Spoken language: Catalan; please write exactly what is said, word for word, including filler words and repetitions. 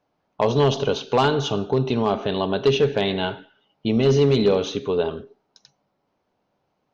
Els nostres plans són continuar fent la mateixa feina i més i millor si podem.